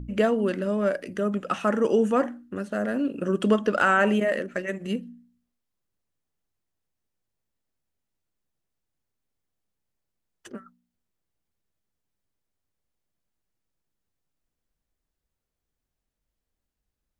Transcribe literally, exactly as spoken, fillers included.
الجو اللي هو الجو بيبقى حر اوفر مثلا، الرطوبة بتبقى عالية، الحاجات دي.